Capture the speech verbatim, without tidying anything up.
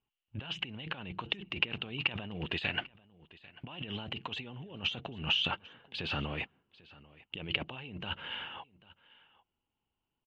Dustin mekaanikko tytti kertoi ikävän uutisen. Vaidelaatikkosi on huonossa kunnossa, se sanoi. Ja mikä pahinta,